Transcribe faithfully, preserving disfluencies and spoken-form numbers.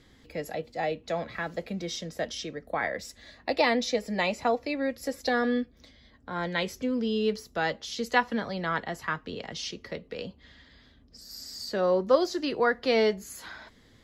because I, I don't have the conditions that she requires. Again, she has a nice healthy root system, uh, nice new leaves, but she's definitely not as happy as she could be. So those are the orchids